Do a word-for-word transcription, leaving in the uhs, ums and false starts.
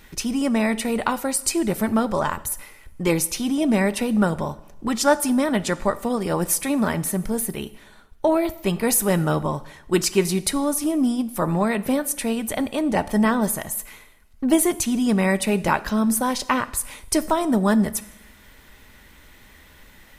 T D Ameritrade offers two different mobile apps. There's T D Ameritrade Mobile, which lets you manage your portfolio with streamlined simplicity, or Thinkorswim Mobile, which gives you tools you need for more advanced trades and in-depth analysis. Visit tdameritrade.com slash apps to find the one that's